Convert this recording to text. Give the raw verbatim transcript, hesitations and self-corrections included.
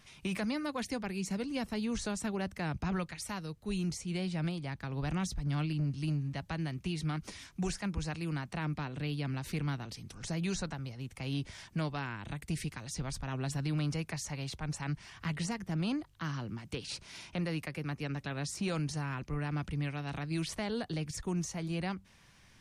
I canviant de qüestió, perquè Isabel Díaz Ayuso ha assegurat que Pablo Casado coincideix amb ella, que el govern espanyol i l'independentisme busquen posar-li una trampa al rei amb la firma dels indults. Ayuso també ha dit que ahir no va rectificar les seves paraules de diumenge i que segueix pensant exactament el mateix. Hem de dir que aquest matí en declaracions al programa Primera Hora de Ràdio Estel, l'exconsellera